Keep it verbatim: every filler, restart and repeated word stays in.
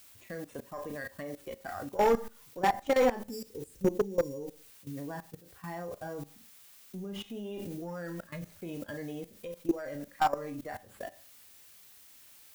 in terms of helping our clients get to our goals. Well, that cherry on top is smoking low, and you're left with a pile of mushy, warm ice cream underneath if you are in a calorie deficit.